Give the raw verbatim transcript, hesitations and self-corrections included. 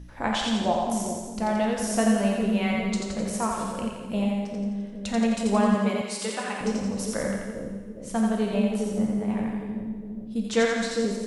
crashing waltz. Darno suddenly began to play softly, and, turning to one of the men who stood behind him, whispered, "Somebody dances in there." He jerked his